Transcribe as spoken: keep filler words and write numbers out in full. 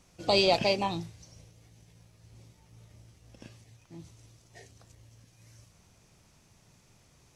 ไปอยากใครนั่ง